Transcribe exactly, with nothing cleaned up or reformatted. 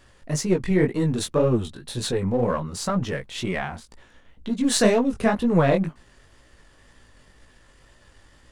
As he appeared indisposed to say more on the subject, she asked, "Did you sail with Captain Wegg?"